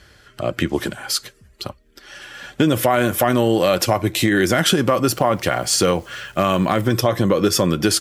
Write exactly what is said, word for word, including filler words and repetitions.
uh, people can ask. So then the fi- final uh, topic here is actually about this podcast. So um, I've been talking about this on the Discord.